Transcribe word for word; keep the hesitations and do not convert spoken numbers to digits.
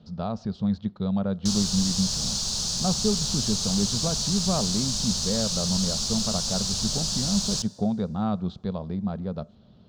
das sessões de Câmara de dois mil e vinte e um. Nasceu de sugestão legislativa a lei que veda a nomeação para cargos de confiança de condenados pela Lei Maria da